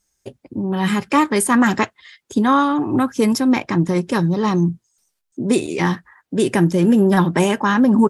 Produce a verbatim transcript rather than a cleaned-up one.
hạt cát với sa mạc ấy, thì nó nó khiến cho mẹ cảm thấy kiểu như là bị bị cảm thấy mình nhỏ bé quá, mình hụt